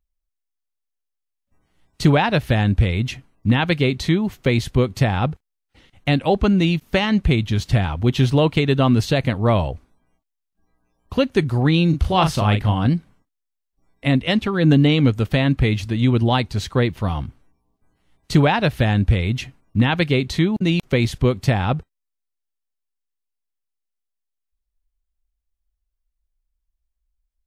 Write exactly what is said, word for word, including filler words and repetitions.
To add a fan page, navigate to Facebook tab and open the Fan Pages tab, which is located on the second row. Click the green plus icon and enter in the name of the fan page that you would like to scrape from. To add a fan page, navigate to the Facebook tab